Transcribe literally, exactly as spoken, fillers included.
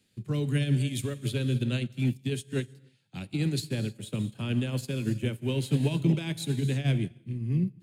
the program. He's represented the nineteenth District uh, in the Senate for some time now. Senator Jeff Wilson, welcome back, sir. Good to have you. Mm-hmm.